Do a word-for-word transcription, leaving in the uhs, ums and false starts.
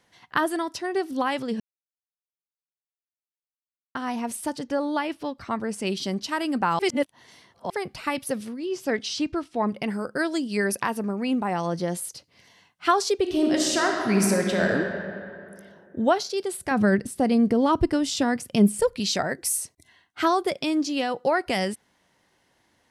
As an alternative livelihood, I have such a delightful conversation chatting about different types of research she performed in her early years as a marine biologist, how she became a shark researcher, what she discovered studying Galapagos sharks and silky sharks, how the N G O orcas